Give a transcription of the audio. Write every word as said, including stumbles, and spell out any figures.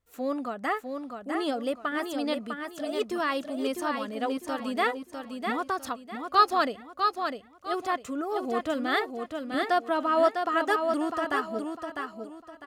Phone गर्दा उनीहरूले पाँच मिनेट भित्रै त्यो आइपुग्नेछ भनेर उत्तर दिँदा म त छक्क परेँ। एउटा ठुलो होटलमा यो त प्रभावोत्पादक द्रुतता हो।